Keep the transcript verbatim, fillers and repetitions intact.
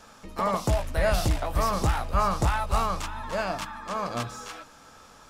Uh, yeah, uh, uh, uh, yeah, uh.